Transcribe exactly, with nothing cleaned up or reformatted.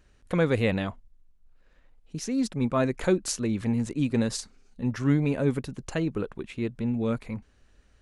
Come over here now." He seized me by the coat sleeve in his eagerness and drew me over to the table at which he had been working.